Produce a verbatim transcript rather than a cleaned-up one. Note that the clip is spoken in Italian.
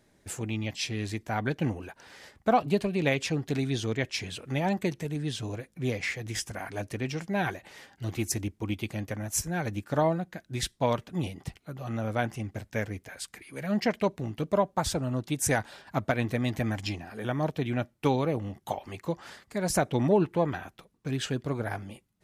telefonini accesi, tablet, nulla. Però dietro di lei c'è un televisore acceso, neanche il televisore riesce a distrarla. Al telegiornale, notizie di politica internazionale, di cronaca, di sport, niente. La donna va avanti imperterrita a scrivere. A un certo punto però passa una notizia apparentemente marginale, la morte di un attore, un comico, che era stato molto amato per i suoi programmi